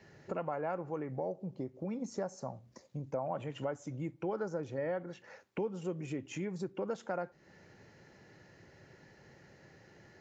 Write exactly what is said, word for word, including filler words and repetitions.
trabalhar o voleibol com o quê? Com iniciação. Então, a gente vai seguir todas as regras, todos os objetivos e todas as características